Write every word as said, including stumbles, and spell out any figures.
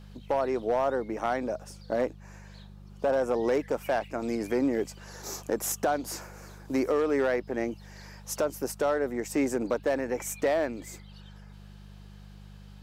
body of water behind us, right? That has a lake effect on these vineyards. It stunts the early ripening, stunts the start of your season, but then it extends